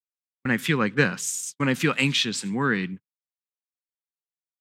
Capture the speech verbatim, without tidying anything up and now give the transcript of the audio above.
when I feel like this, when I feel anxious and worried.